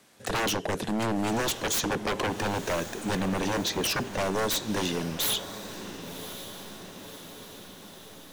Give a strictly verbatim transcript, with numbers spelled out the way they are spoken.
tres o quatre mil milles per seva poca utilitat i en emergències sobtades de gens.